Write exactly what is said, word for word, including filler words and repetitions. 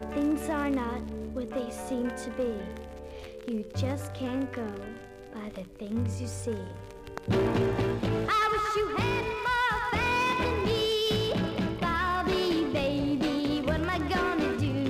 Things are not what they seem to be. You just can't go by the things you see. I wish you had more faith in me. Bobby, baby, what am I gonna do?